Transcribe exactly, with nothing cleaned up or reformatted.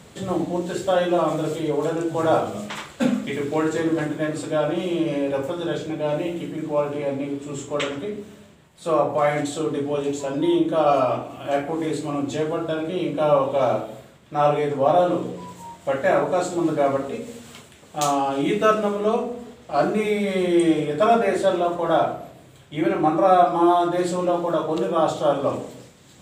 పూర్తి స్థాయిలో అందరికీ ఇవ్వడానికి కూడా ఇటు కోల్డ్ చైన్ మెయింటెనెన్స్ కానీ రెఫ్రిజరేషన్ కానీ కీపింగ్ క్వాలిటీ అన్నీ చూసుకోవడానికి సో పాయింట్స్ డిపాజిట్స్ అన్నీ ఇంకా యాక్టివిటీస్ మనం చేపట్టడానికి ఇంకా ఒక నాలుగైదు వారాలు పట్టే అవకాశం ఉంది. కాబట్టి ఈ తరుణంలో అన్ని ఇతర దేశాల్లో కూడా ఈవెన్ మన మా దేశంలో కూడా కొన్ని రాష్ట్రాల్లో